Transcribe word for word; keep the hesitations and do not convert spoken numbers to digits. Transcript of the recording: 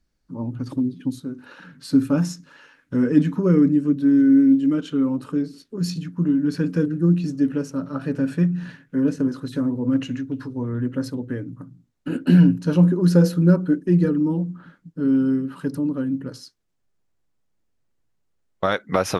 avant que la transition se, se fasse. Euh, et du coup, ouais, au niveau de- du match euh, entre aussi du coup le, le Celta Vigo qui se déplace à, à Retafe, euh, là ça va être aussi un gros match du coup pour euh, les places européennes, quoi. Sachant que Osasuna peut également euh, prétendre à une place. Ouais, bah ça